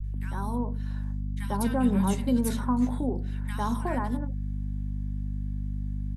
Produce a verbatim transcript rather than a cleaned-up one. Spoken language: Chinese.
然后然后叫女孩去那个仓库，然后后来那个